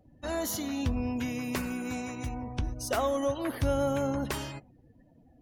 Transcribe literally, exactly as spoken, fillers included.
的心意，笑容和